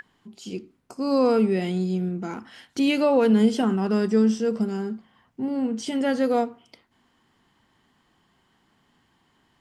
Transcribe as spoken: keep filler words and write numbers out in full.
几个原因吧。第一个我能想到的就是可能，嗯，现在这个